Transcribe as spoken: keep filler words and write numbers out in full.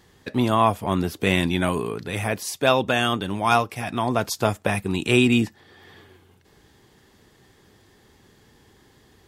Get me off on this band. You know, they had Spellbound and Wildcat and all that stuff back in the eighties.